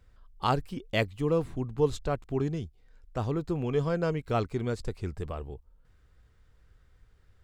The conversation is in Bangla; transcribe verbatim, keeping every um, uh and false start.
আর কি একজোড়াও ফুটবল স্টাড পরে নেই? তাহলে তো মনে হয় না আমি কালকের ম্যাচটা খেলতে পারব।